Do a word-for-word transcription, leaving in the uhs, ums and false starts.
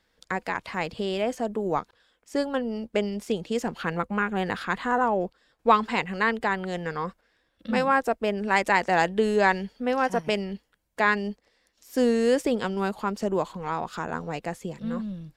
อากาศถ่ายเทได้สะดวกซึ่งมันเป็นสิ่งที่สำคัญมากๆเลยนะคะถ้าเราวางแผนทางด้านการเงินนะเนาะไม่ว่าจะเป็นรายจ่ายแต่ละเดือนไม่ว่าจะเป็นการซื้อสิ่งอำนวยความสะดวกของเราค่ะหลังวัยเกษียณเนาะ